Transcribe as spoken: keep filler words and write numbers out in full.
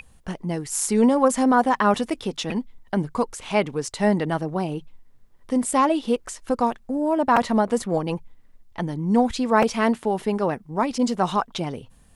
But no sooner was her mother out of the kitchen, and the cook's head was turned another way, than Sally Hicks forgot all about her mother's warning, and the naughty right-hand forefinger went right into the hot jelly.